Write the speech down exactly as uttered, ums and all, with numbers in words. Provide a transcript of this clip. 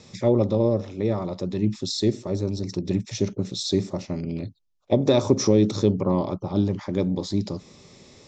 بحاول أدور ليا على تدريب في الصيف، عايز أنزل تدريب في شركة في الصيف عشان أبدأ أخد شوية خبرة، أتعلم حاجات بسيطة.